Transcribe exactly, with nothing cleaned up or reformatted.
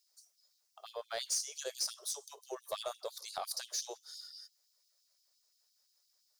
Aber mein Siegerersatz am Super Bowl war dann doch die Halftime-Show